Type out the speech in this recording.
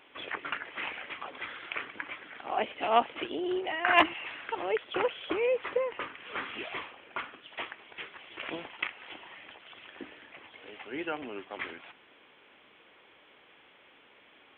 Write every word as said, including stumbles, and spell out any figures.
Oj, så fina. Oj, så söta. Vrid dem, når du kommer ud.